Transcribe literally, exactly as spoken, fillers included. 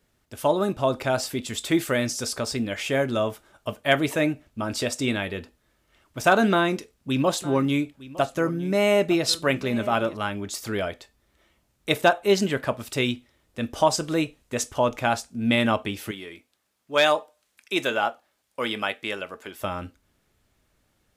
The following podcast features two friends discussing their shared love of everything Manchester United. With that in mind, we must warn you that there may be a sprinkling of adult language throughout. If that isn't your cup of tea, then possibly this podcast may not be for you. Well, either that, or you might be a Liverpool fan.